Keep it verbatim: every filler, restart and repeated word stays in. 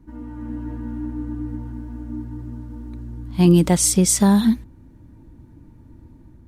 Hengitä sisään.